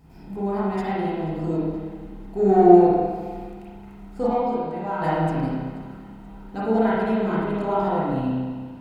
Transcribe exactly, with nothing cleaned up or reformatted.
กูทำได้แค่นี้คือกูคือห้องอื่นไม่ว่าอะไรจริงๆแล้วกูขนาดที่นี่มาที่นี่ก็ว่าแค่แบบนี้